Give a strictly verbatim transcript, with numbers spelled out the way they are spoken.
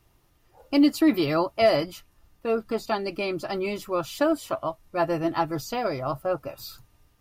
In its review, "Edge" focused on the game's unusual social rather than adversarial focus.